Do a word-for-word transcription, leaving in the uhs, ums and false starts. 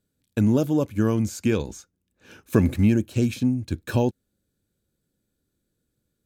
and level up your own skills, from communication to culture.